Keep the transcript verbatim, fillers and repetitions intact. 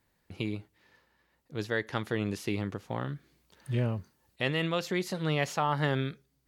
He, it was very comforting to see him perform. Yeah. And then most recently I saw him